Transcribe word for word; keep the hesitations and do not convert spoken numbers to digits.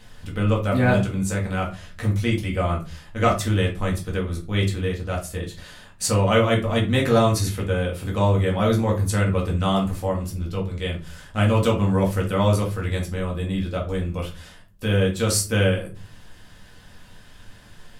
to build up that yeah. momentum in the second half, completely gone. I got two late points, but it was way too late at that stage. So I, I I'd make allowances for the for the Galway game. I was more concerned about the non-performance in the Dublin game. And I know Dublin were up for it. They're always up for it against Mayo. They needed that win, but the just the